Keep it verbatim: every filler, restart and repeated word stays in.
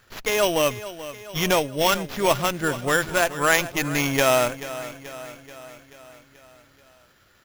scale of, you know, one to a hundred, where's that rank in the, uh,